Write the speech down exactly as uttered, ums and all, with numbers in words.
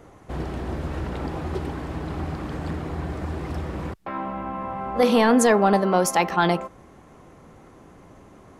The hands are one of the most iconic